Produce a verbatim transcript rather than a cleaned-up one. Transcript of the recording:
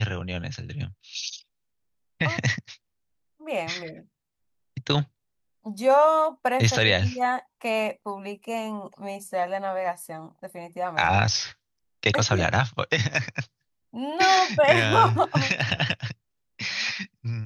y reuniones saldrían. Oh, bien, bien. ¿Y tú? Yo Historial. preferiría que publiquen mi historial de navegación, definitivamente. Ah, s- ¿qué cosa hablarás, pues? No, pero Ya. Mm,